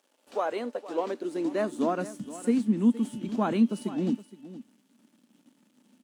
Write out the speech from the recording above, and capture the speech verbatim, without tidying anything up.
quarenta quilômetros em dez horas, seis minutos e quarenta segundos.